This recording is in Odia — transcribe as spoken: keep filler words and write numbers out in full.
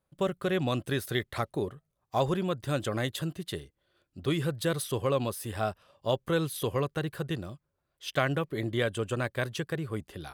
ସମ୍ପର୍କରେ ମନ୍ତ୍ରୀ ଶ୍ରୀ ଠାକୁର ଆହୁରି ମଧ୍ୟ ଜଣାଇଛନ୍ତି ଯେ, ଦୁଇ ହଜାର ଷୋହଳ ମସିହା ଅପ୍ରେଲ ଷୋହଳ ତାରିଖ ଦିନ ଷ୍ଟାଣ୍ଡ ଅପ୍ ଇଣ୍ଡିଆ ଯୋଜନା କାର୍ଯ୍ୟକାରୀ ହୋଇଥିଲା ।